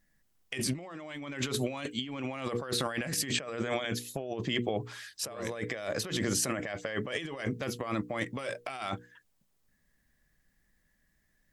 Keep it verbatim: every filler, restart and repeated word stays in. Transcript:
it's more annoying when there's just one, you and one other person right next to each other than when it's full of people. So right. I was like, uh, especially because it's Cinema Cafe. But either way, that's beyond the point. But uh,